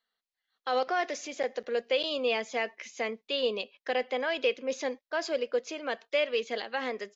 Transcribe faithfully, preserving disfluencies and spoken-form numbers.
Avokaados sisaldab proteiini ja seaksantiini, karotenoidid, mis on kasulikud silmade tervisele, vähendades